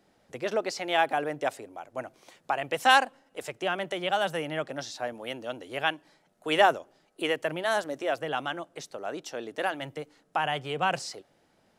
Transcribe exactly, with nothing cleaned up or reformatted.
¿De qué es lo que se niega Calvente a firmar? Bueno, para empezar, efectivamente llegadas de dinero que no se sabe muy bien de dónde llegan, cuidado, y determinadas metidas de la mano, esto lo ha dicho él literalmente, para llevárselo.